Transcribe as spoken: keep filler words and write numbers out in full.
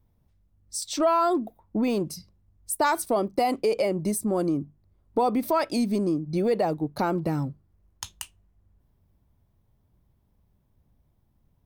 strong wind start from ten a m this morning but before evening the weather go calm down.